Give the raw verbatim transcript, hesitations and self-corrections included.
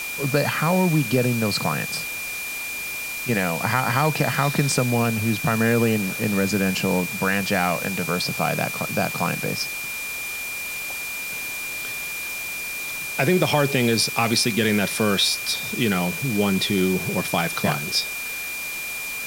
but how are we getting those clients? You know, how how can how can someone who's primarily in, in residential branch out and diversify that that client base? I think the hard thing is obviously getting that first, you know, one, two, or five clients.